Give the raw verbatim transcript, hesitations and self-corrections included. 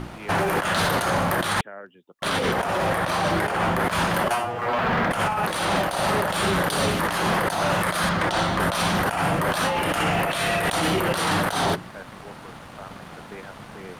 the charges the that they have to pay